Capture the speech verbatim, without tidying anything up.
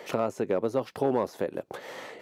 Straße gab es auch Stromausfälle.